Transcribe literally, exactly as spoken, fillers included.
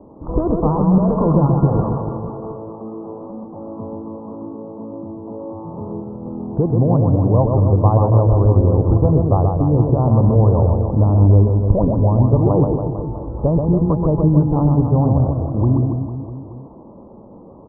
Certified medical doctor. Good morning and welcome to Bible Health Radio, presented by C H I Memorial ninety-eight point one The Lake. Thank you for taking your time to join us. We